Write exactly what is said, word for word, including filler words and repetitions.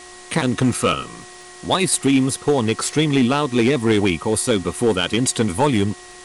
Can confirm. Y streams porn extremely loudly every week or so before that instant volume.